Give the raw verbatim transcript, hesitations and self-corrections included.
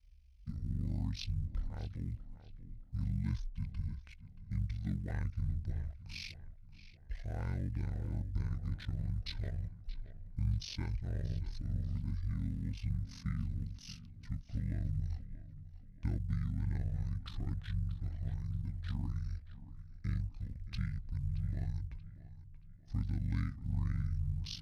Your oars and paddle, we lifted it into the wagon box, piled our baggage on top, and set off over the hills and fields to Coloma. W and I trudging behind the dray, ankle deep in mud, for the late rains